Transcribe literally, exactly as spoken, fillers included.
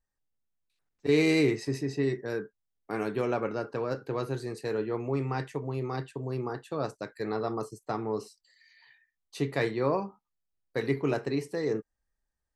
Sí, sí, sí, sí. Eh, bueno, yo la verdad te voy a, te voy a ser sincero, yo muy macho, muy macho, muy macho, hasta que nada más estamos chica y yo, película triste, y